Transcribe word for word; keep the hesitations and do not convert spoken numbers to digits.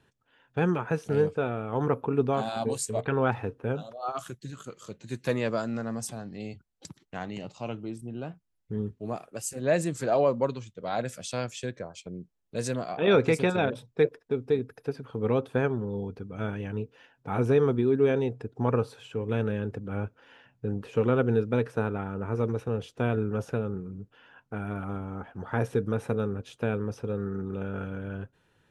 فاهم، حاسس ان ايوه انت فاهم. عمرك كله ضاع آه في بص في بقى، مكان واحد، فاهم. انا بقى خطتي خطتي التانية بقى ان انا مثلا ايه، يعني اتخرج باذن الله. مم. وما بس لازم في الاول برضه عشان تبقى عارف اشتغل في شركه، عشان لازم أ- ايوه كده اكتسب كده خبرات. عشان تكتب تكتسب خبرات، فاهم، وتبقى يعني تبقى زي ما بيقولوا يعني تتمرس في الشغلانه، يعني تبقى انت الشغلانه بالنسبه لك سهله، على حسب مثلا هتشتغل مثلا آه، محاسب مثلا، هتشتغل مثلا